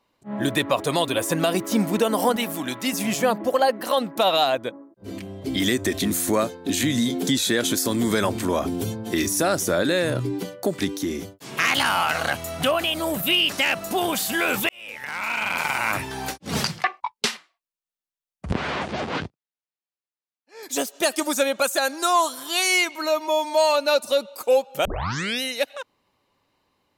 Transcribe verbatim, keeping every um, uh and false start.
Le département de la Seine-Maritime vous donne rendez-vous le dix-huit juin pour la grande parade. Il était une fois Julie qui cherche son nouvel emploi. Et ça, ça a l'air compliqué. Alors, donnez-nous vite un pouce levé. Ah! J'espère que vous avez passé un horrible moment, notre copain.